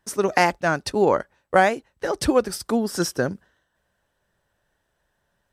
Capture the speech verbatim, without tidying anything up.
this little act on tour, right? They'll tour the school system.